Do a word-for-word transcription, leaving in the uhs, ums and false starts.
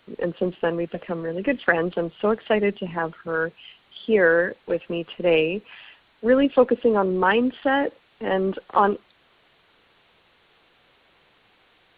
and since then we've become really good friends. I'm so excited to have her here with me today, really focusing on mindset and on